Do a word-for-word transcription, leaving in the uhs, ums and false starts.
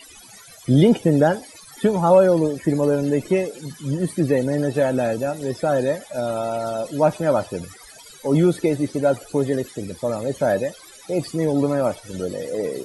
LinkedIn'den tüm havayolu firmalarındaki üst düzey menajerlerden vesaire e, ulaşmaya başladım. O use case işte biraz projeleştirdim falan vesaire. Hepsini yollamaya başladım böyle. E,